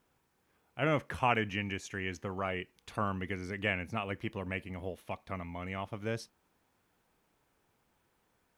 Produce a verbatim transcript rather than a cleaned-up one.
I don't know if cottage industry is the right term because, again, it's not like people are making a whole fuck ton of money off of this.